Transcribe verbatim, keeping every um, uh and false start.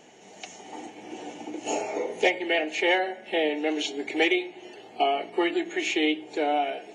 Thank you, Madam Chair and members of the committee. Uh, greatly appreciate uh,